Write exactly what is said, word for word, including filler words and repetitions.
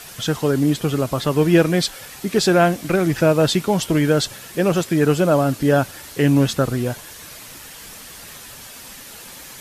Consejo de Ministros del pasado viernes y que serán realizadas y construidas en los astilleros de Navantia en nuestra ría.